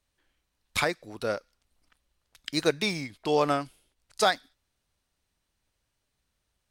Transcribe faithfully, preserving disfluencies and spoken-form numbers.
台股的一个利多呢，在